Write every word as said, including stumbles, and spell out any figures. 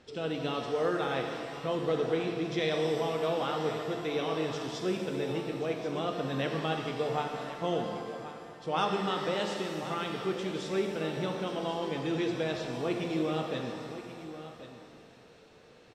Study God's Word. I told Brother B J a little while ago I would put the audience to sleep and then he could wake them up and then everybody could go home. So I'll do my best in trying to put you to sleep and then he'll come along and do his best in waking you up and